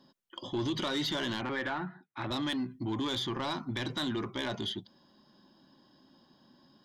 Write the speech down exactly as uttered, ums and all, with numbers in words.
Judu tradizioaren arabera, Adamen buruhezurra bertan lurperatu zuten.